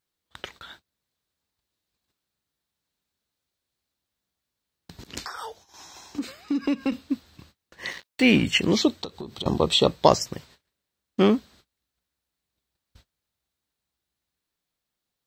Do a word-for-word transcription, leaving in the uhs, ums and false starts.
Ты, че, ну что ты такой прям вообще опасный? М?